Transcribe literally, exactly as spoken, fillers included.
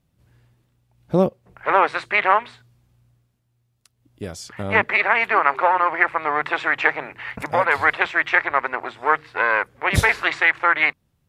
Hello. Hello, is this Pete Holmes? Yes. Um, yeah, Pete, how you doing? I'm calling over here from the rotisserie chicken. You bought uh, a rotisserie chicken oven that was worth, uh, well, you basically saved thirty-eight